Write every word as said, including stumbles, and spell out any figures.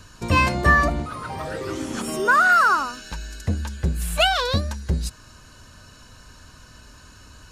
Small. Sing.